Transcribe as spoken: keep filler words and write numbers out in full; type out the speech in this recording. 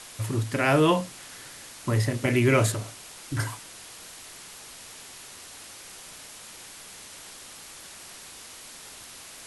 frustrado puede ser peligroso.